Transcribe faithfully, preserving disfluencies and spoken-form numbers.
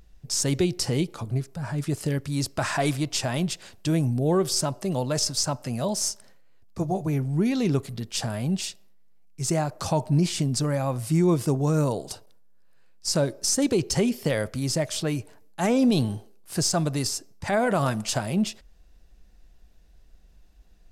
C B T, cognitive behaviour therapy, is behaviour change, doing more of something or less of something else. But what we're really looking to change is our cognitions or our view of the world. So C B T therapy is actually aiming for some of this paradigm change